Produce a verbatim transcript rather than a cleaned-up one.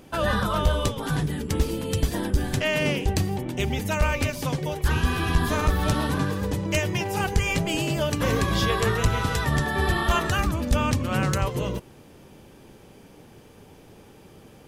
Hey, èmi tara ye sọ pé tí ta fún. Èmi tó ní mi ò lè ṣe rere. Ọlọ́run gbọ́dọ̀ ara wọ̀.